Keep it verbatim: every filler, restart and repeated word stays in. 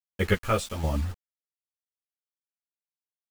like a custom one.